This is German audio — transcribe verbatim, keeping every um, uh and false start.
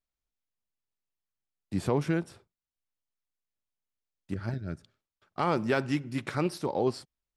Die Socials? Die Highlights. Ah, ja, die, die kannst du aus.